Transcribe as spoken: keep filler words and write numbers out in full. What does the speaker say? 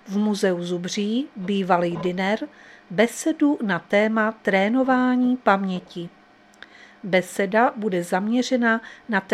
v Muzeu Zubří bývalý diner besedu na téma trénování paměti. Beseda bude zaměřena na